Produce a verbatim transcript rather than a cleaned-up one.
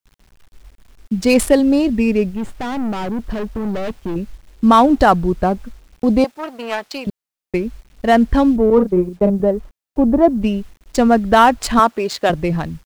जैसलमेर ਦੀ ਰੇਗਿਸਤਾਨ ਮਾਰੂਥਲ ਤੋਂ ਲੈ ਕੇ ਮਾਊਂਟ ਆਬੂ ਤੱਕ, ਉਦੈਪੁਰ ਦੀਆਂ ਝੀਲਾਂ ਤੇ ਰਣਥੰਭੌਰ ਦੇ ਜੰਗਲ ਕੁਦਰਤ ਦੀ ਚਮਕਦਾਰ ਛਾਂ ਪੇਸ਼ ਕਰਦੇ ਹਨ।